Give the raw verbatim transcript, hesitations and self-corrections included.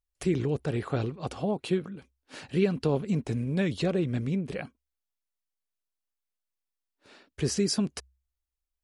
Tillåta dig själv att ha kul. Rent av inte nöja dig med mindre. Precis som